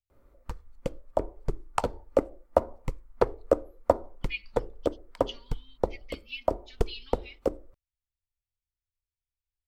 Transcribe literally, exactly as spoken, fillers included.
देखो जो ये जो तीनों है